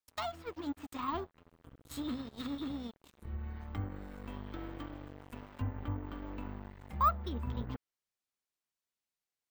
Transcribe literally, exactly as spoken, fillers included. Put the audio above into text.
space with me today. Obviously,